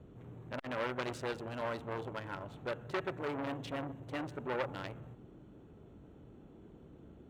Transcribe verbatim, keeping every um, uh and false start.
And I know everybody says the wind always blows at my house, but typically wind ch- tends to blow at night.